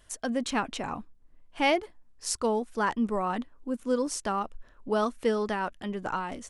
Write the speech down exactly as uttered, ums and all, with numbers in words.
of the chow chow. Head, skull flat and broad, with little stop, well filled out under the eyes.